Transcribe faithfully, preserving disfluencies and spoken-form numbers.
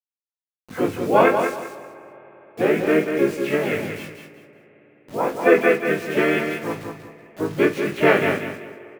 Cause what they make this change, what they make this change from, from Mitchell Canyon.